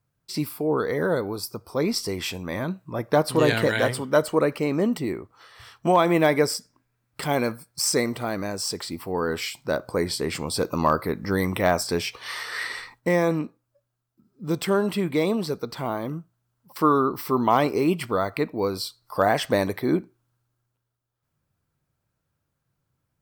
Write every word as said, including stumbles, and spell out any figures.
sixty-four era was the PlayStation, man. Like that's what yeah, I ca- right? that's what that's what I came into. Well, I mean, I guess kind of same time as sixty-four-ish that PlayStation was hitting the market, Dreamcast-ish. And the turn two games at the time for for my age bracket was Crash Bandicoot,